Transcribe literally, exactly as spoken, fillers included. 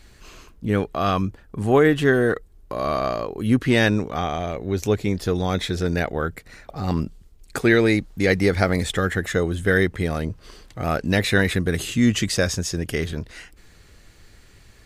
You know, um, Voyager, uh, U P N uh, was looking to launch as a network. Um, clearly, the idea of having a Star Trek show was very appealing. Uh, Next Generation had been a huge success in syndication.